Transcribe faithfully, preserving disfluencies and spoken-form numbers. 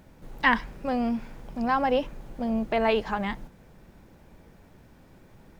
อ่ะมึงมึงเล่ามาดิมึงเป็นอะไรอีกคราวเนี้ย